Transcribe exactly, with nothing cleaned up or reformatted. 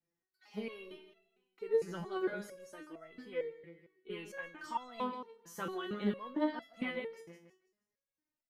hey, okay, this is a whole other O C D cycle right here, is I'm calling someone in a moment of panic,